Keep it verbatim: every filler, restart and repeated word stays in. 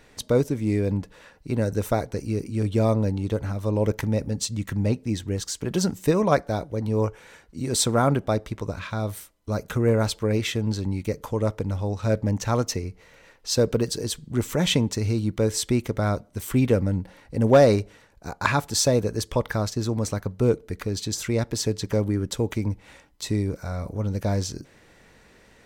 It's both of you, and you know the fact that you, you're young and you don't have a lot of commitments and you can make these risks, but it doesn't feel like that when you're you're surrounded by people that have like career aspirations and you get caught up in the whole herd mentality. So, but it's it's refreshing to hear you both speak about the freedom, and in a way, I have to say that this podcast is almost like a book, because just three episodes ago we were talking to uh, one of the guys